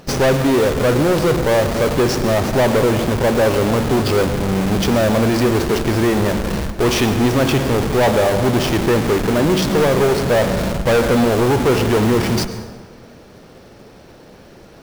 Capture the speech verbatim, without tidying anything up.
Слабее прогнозы, по, соответственно, слабой розничной продаже мы тут же начинаем анализировать с точки зрения очень незначительного вклада в будущие темпы экономического роста, поэтому ВВП ждем не очень